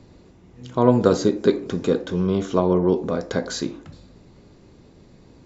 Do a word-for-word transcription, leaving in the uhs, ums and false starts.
How Long Does IT Take to get to Mayflower Road By Taxi